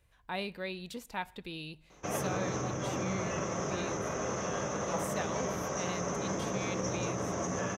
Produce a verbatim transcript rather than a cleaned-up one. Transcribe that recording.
I agree. You just have to be so in tune with yourself and in tune with